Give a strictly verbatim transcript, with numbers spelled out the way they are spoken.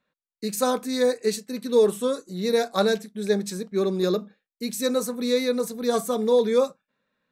X artı y eşittir iki doğrusu. Yine analitik düzlemi çizip yorumlayalım. X yerine sıfır, y yerine sıfır yazsam ne oluyor?